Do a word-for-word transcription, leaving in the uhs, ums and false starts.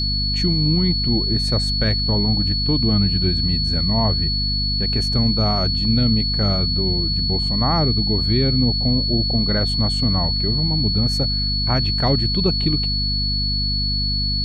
Tinha muito esse aspecto ao longo de todo o ano de dois mil e dezenove, que é a questão da dinâmica do, de Bolsonaro, do governo com o Congresso Nacional, que houve uma mudança radical de tudo aquilo que